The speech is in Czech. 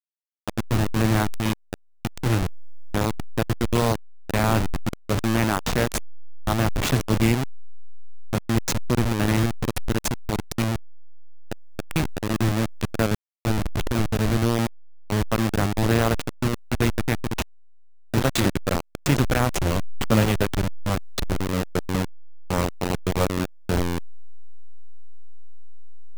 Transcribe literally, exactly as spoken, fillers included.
nebude nějaký jo, tady to bylo reálně, zavíme na šest, máme na šest hodin, zavíme cokoliv jmením, prostě se policím, zavíme připravit ten zrevidou, vypadí brambory, ale všechno musí být tak jako nestačí vypadá. Musí do práce, jo? To není tak, že má